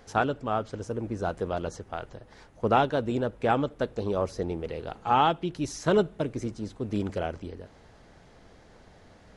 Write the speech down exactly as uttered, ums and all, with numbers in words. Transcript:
सालत में आप सल्लल्लाहु अलैहि वसल्लम की ज़ात वाला सिफात है। खुदा का दीन अब क़यामत तक कहीं और से नहीं मिलेगा। आप ही की सनद पर किसी चीज़ को दीन करार दिया जाता है।